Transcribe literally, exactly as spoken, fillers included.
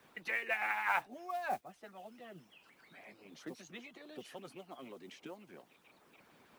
Tille! Ruhe! Was denn, warum denn? Nee, den Schwitzt es nicht, Tille? Dort vorne ist noch ein Angler, den stören wir.